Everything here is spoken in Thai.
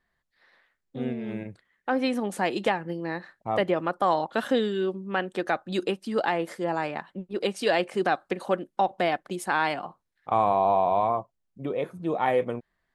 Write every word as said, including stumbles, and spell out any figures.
อือืมมเอาจริงสงสัยอีกอย่างหนึ่งนะแต่เดี๋ยวครับมาต่อก็คือมันเกี่ยวกับ ยู เอ็กซ์ ยู ไอ คืออะไรอะ ยู เอ็กซ์ ยู ไอ คือแบบเป็นคนออกแบบดีไซน์เหรอ อ๋อ ยู เอ็กซ์ ยู ไอ มัน